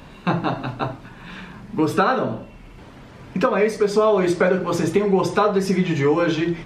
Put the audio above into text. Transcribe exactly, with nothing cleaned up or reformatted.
Gostaram? Então é isso, pessoal, eu espero que vocês tenham gostado desse vídeo de hoje.